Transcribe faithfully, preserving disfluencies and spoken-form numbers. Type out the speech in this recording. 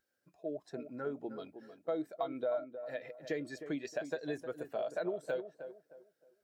important noblemen, both under uh, James's predecessor, Elizabeth the First, and also